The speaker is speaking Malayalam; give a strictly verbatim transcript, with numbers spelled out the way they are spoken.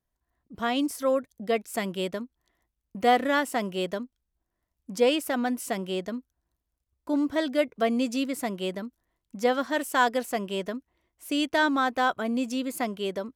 ഭൈൻസ് റോഡ് ഗഡ് സങ്കേതം, ദർറ സങ്കേതം, ജയ്‌സമന്ദ് സങ്കേതം, കുംഭൽഗഡ് വന്യജീവി സങ്കേതം, ജവഹർ സാഗർ സങ്കേതം, സീതാമാതാ വന്യജീവി സങ്കേതം